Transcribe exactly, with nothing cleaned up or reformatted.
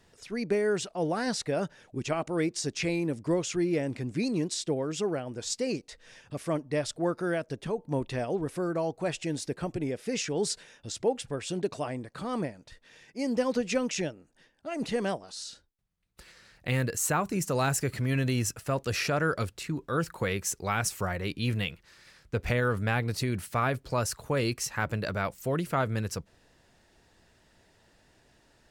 Three Bears Alaska, which operates a chain of grocery and convenience stores around the state. A front desk worker at the Tok Motel referred all questions to company officials. A spokesperson declined to comment. In Delta Junction, I'm Tim Ellis. And Southeast Alaska communities felt the shudder of two earthquakes last Friday evening. The pair of magnitude five plus quakes happened about forty-five minutes apart.